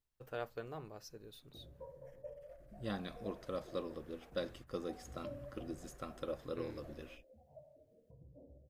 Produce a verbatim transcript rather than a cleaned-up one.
taraflarından mı bahsediyorsunuz? Yani o taraflar olabilir. Belki Kazakistan, Kırgızistan tarafları olabilir.